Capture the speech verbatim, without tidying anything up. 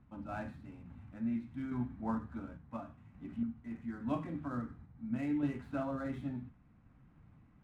ones I've seen, and these do work good. But if you if you're looking for mainly acceleration,